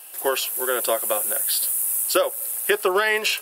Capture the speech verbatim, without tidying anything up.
of course, we're going to talk about next. So, hit the range,